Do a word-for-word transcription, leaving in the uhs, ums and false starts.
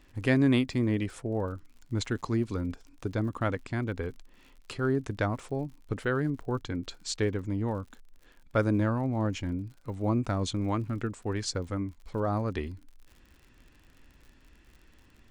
Again in eighteen eighty-four, Mister Cleveland, the Democratic candidate, carried the doubtful but very important state of New York by the narrow margin of one thousand one hundred forty-seven plurality.